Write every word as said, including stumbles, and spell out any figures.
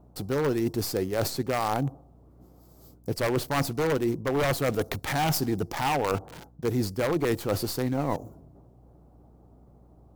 responsibility to say yes to God. It's our responsibility, but we also have the capacity, the power that he's delegated to us to say no.